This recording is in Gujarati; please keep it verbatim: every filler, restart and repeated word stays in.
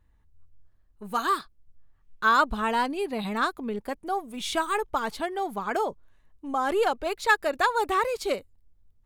વાહ! આ ભાડાની રહેણાંક મિલકતનો વિશાળ પાછળનો વાડો મારી અપેક્ષા કરતાં વધારે છે.